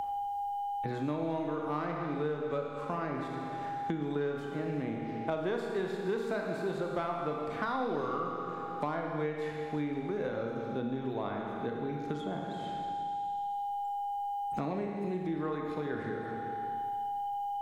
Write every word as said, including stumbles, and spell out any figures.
It is no longer I who live, but Christ who lives in me. Now this is this sentence is about the power by which we live the new life that we possess. Now let me, let me be really clear here.